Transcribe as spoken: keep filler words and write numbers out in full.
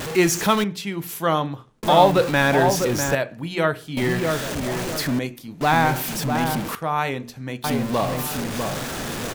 is coming to you from All That Matters all that is matters. that we are here, we are here to make you laugh, to, to make you cry, and to make you love.